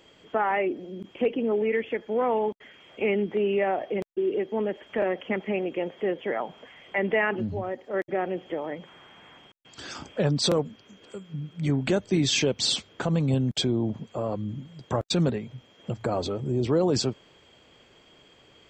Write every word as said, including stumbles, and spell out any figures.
by taking a leadership role in the, uh, in the Islamist uh, campaign against Israel. And that is mm-hmm. what Erdogan is doing. And so you get these ships coming into um, proximity of Gaza. The Israelis have